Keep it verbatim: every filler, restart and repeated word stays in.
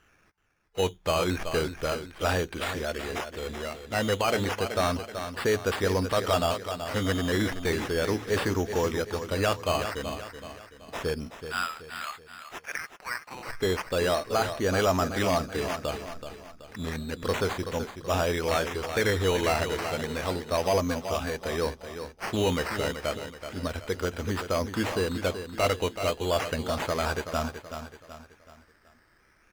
ottaa yhteyttä lähetysjärjestöön. Ja näin me varmistetaan se, että siellä on takana hengellinen yhteisö ja esirukoilijat, jotka jakaa sen, sen, sen teesta ja lähtien elämäntilanteesta. Niin ne prosessit on vähän erilaisia. Jos perhe on lähdössä, niin me halutaan valmentaa heitä jo Suomessa, että ymmärrättekö, että mistä on kyse, mitä tarkoittaa, kun lasten kanssa lähdetään